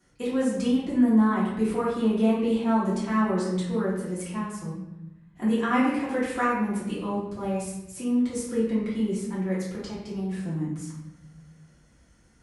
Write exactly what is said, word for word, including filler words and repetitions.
It was deep in the night before he again beheld the towers and turrets of his castle, and the ivy-covered fragments of the old place seemed to sleep in peace under its protecting influence.